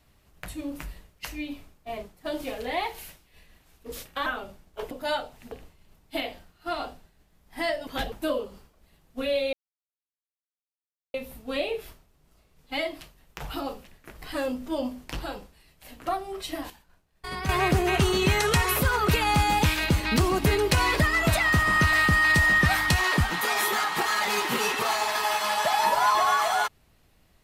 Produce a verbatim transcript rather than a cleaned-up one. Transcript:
two, three, and turn to your left. Look down, look up, head, huh, head, put down, wave, wave, head, pump, pump, boom, pump, buncha.